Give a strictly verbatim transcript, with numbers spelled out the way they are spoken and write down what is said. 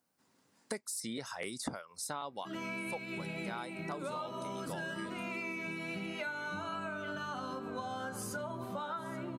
的士喺長沙灣福榮街兜咗幾個圈